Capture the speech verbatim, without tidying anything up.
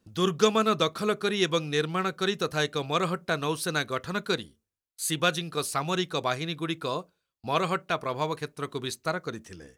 ଦୁର୍ଗମାନ ଦଖଲ କରି ଏବଂ ନିର୍ମାଣ କରି ତଥା ଏକ ମରହଟ୍ଟା ନୌସେନା ଗଠନ କରି ଶିବାଜୀଙ୍କ ସାମରିକ ବାହିନୀଗୁଡ଼ିକ ମରହଟ୍ଟା ପ୍ରଭାବ କ୍ଷେତ୍ରକୁ ବିସ୍ତାର କରିଥିଲେ।